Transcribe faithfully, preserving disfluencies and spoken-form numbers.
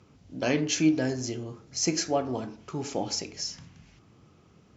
nine three nine Zero six one one two four six